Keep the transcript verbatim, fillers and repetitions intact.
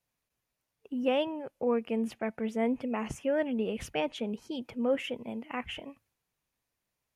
Yang organs represent masculinity, expansion, heat, motion, and action.